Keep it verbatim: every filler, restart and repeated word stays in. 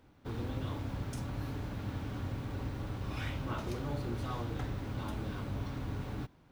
หมาตัวมันโรคซึมเศร้าเลย